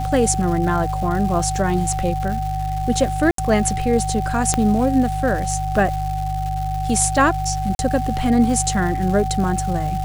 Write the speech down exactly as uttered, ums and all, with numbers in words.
place, murmured Malicorne whilst drying his paper, which at first glance appears to cost me more than the first, but... He stopped and took up the pen in his turn and wrote to Montalais.